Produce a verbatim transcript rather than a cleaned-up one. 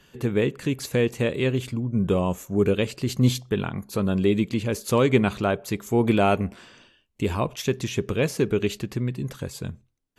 Der Weltkriegsfeldherr Erich Ludendorff wurde rechtlich nicht belangt, sondern lediglich als Zeuge nach Leipzig vorgeladen. Die hauptstädtische Presse berichtete mit Interesse.